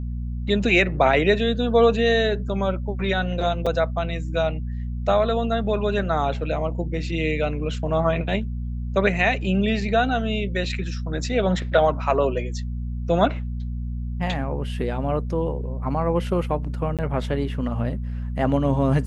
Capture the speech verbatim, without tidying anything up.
কিন্তু এর বাইরে যদি তুমি বলো যে তোমার কোরিয়ান গান বা জাপানিজ গান, তাহলে বন্ধু আমি বলবো যে না, আসলে আমার খুব বেশি এই গানগুলো শোনা হয় নাই। তবে হ্যাঁ, ইংলিশ গান আমি বেশ কিছু শুনেছি এবং সেটা আমার ভালোও লেগেছে। তোমার? হ্যাঁ, অবশ্যই আমারও তো, আমার অবশ্য সব ধরনের ভাষারই শোনা হয়। এমনও হয়